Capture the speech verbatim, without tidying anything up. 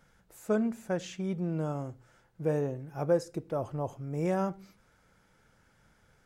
fünf verschiedene Wellen, aber es gibt auch noch mehr.